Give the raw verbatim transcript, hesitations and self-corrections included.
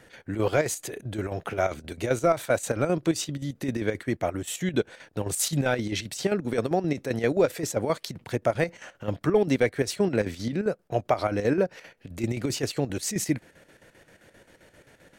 Le reste de l'enclave de Gaza, face à l'impossibilité d'évacuer par le sud, dans le Sinaï égyptien, le gouvernement de Netanyahou a fait savoir qu'il préparait un plan d'évacuation de la ville. En parallèle, des négociations de cessez-le-feu